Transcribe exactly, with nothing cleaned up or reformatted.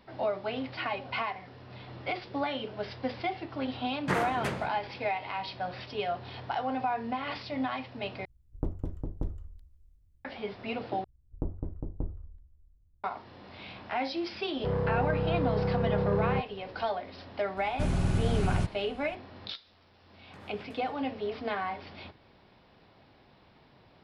or wave-type pattern. This blade was specifically hand-ground for us here at Asheville Steel by one of our master knife makers of his beautiful. As you see, our handles come in a variety of colors, the red being my favorite. And to get one of these knives,